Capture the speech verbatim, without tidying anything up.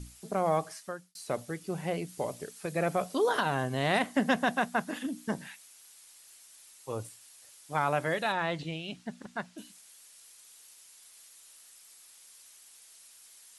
Pra Oxford só porque o Harry Potter foi gravado lá, né? Pô, fala a verdade, hein?